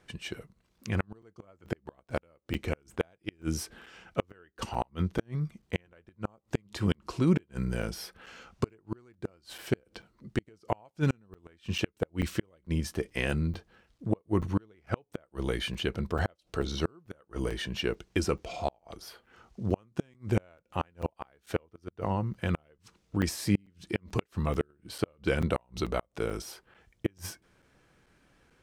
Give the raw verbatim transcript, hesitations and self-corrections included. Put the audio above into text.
relationship. And I'm really glad that they brought that up, because that is a very common thing, and I did not think to include it in this, but it really does fit, because often in a relationship that we feel like needs to end, what would really help that relationship and perhaps preserve that relationship is a pause. One thing that I know I felt as a Dom, and I've received input from other subs and Doms about this, is